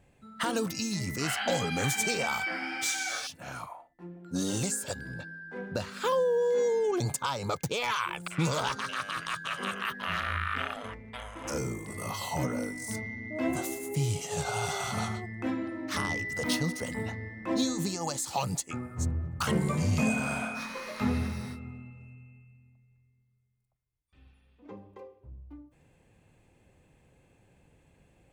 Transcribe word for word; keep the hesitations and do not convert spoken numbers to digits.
Hallowed Eve is almost here. Shh now. Listen. The howling time appears. Oh, the horrors. The fear. Hide the children. U V O S hauntings are near.